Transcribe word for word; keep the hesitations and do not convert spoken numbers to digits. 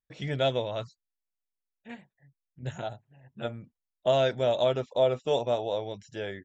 Picking another one. Nah. Um, I well, I'd have I'd have thought about what I want to do